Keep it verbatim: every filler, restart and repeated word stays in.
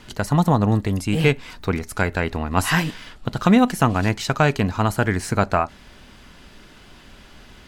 きた様々な論点について取り扱いたいと思います。はい、また亀分さんがね、記者会見で話される姿、